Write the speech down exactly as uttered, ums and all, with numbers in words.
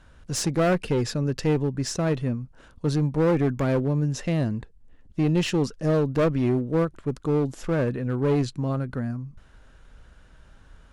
The cigar case on the table beside him was embroidered by a woman's hand. The initials L W worked with gold thread in a raised monogram.